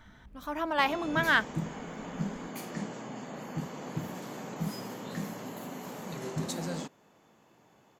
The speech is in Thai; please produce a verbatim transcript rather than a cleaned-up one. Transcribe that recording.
แล้วเขาทำอะไรให้มึงบ้างอะ